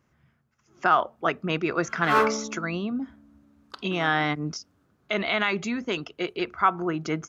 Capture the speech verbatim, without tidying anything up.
felt like maybe it was kind of extreme. And, and, and I do think it, it probably did